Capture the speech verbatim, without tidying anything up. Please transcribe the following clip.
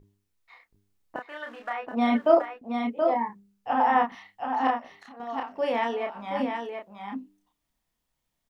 Tapi lebih baiknya itu nya itu Iya. heeh, ka kalau aku ya lihatnya